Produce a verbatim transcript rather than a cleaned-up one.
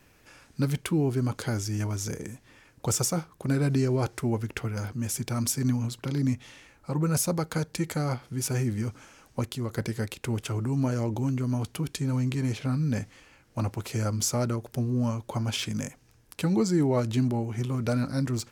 na vituo vya makazi ya wazee. Kwa sasa kuna idadi ya watu wa Victoria mia sita hamsini hospitalini, arobaini na saba katika visa hivyo wakiwa katika kituo cha huduma ya wagonjwa mahututi na wengine ishirini na nne wanapokea msaada wa kupumua kwa mashine. Kiongozi wa jimbo hilo Daniel Andrews